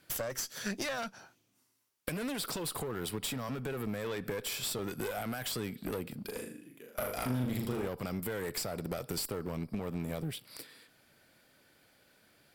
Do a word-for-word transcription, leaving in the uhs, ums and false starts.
Facts. Yeah. And then there's close quarters, which, you know, I'm a bit of a melee bitch, so that I'm actually, like, I'm going to be completely open. I'm very excited about this third one more than the others.